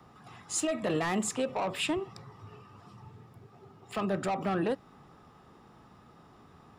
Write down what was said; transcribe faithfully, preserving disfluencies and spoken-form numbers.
Select the landscape option from the drop down list.